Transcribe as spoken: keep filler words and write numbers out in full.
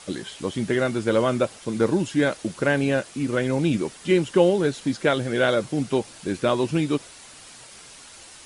Los integrantes de la banda son de Rusia, Ucrania y Reino Unido. James Cole es fiscal general adjunto de Estados Unidos.